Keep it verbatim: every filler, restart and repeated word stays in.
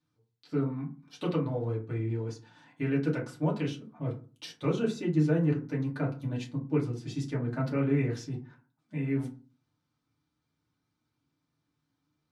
эм, что-то новое появилось. Или ты так смотришь, а что же все дизайнеры-то никак не начнут пользоваться системой контроля версий? И в-